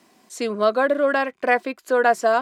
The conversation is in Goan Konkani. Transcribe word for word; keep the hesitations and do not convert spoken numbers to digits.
सिंहगड रोडार ट्रॅफिक चड आसा?